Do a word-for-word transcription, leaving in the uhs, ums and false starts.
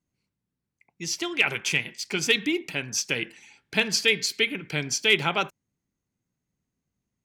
you still got a chance because they beat Penn State. Penn State, speaking of Penn State, how about